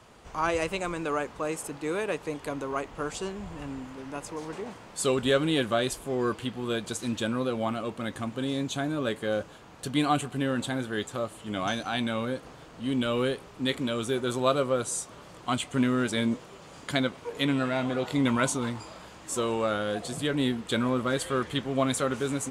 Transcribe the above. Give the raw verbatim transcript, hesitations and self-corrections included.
I, I think I'm in the right place to do it. I think I'm the right person, and that's what we're doing. So do you have any advice for people that just in general that want to open a company in China? Like uh, to be an entrepreneur in China is very tough. You know, I, I know it. You know it. Nick knows it. There's a lot of us entrepreneurs in kind of in and around Middle Kingdom wrestling. So uh, just do you have any general advice for people wanting to start a business